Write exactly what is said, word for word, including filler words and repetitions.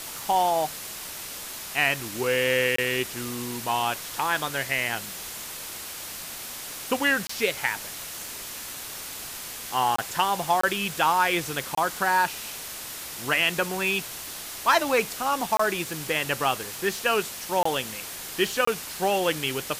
call, and way too much time on their hands. So weird shit happens. Uh, Tom Hardy dies in a car crash randomly. By the way, Tom Hardy's in Band of Brothers. This show's trolling me. This show's trolling me with the